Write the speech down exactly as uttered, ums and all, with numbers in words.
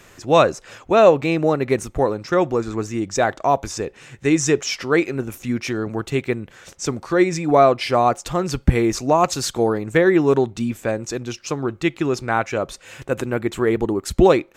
was. Well, game one against the Portland Trail Blazers was the exact opposite. They zipped straight into the future and were taking some crazy wild shots, tons of pace, lots of scoring, very little defense, and just some ridiculous matchups that the Nuggets were able to exploit.